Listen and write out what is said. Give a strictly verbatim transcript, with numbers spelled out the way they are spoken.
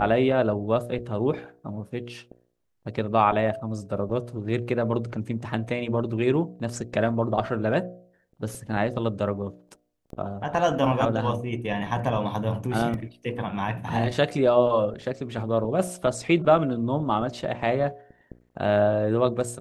عليا، لو وافقت هروح، ما وافقتش فكده ضاع عليا خمس درجات. وغير كده برضو كان في امتحان تاني برضو غيره نفس الكلام، برضو عشر لابات بس كان عليه ثلاث درجات. ف ثلاث درجات بحاول ده أهل. بسيط يعني، حتى لو ما حضرتوش أنا مش هتفرق معاك في أنا حاجة. شكلي اه شكلي مش هحضره. بس فصحيت بقى من النوم، ما عملتش أي حاجة. آه، يا دوبك بس